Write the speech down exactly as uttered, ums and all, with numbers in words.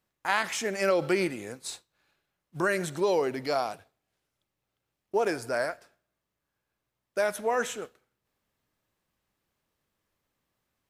action in obedience brings glory to God. What is that? That's worship.